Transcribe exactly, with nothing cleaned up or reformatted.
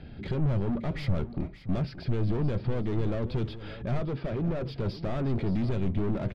Krim herum abschalten. Musks Version der Vorgänge lautet, er habe verhindert, dass Starlink in dieser Region aktiv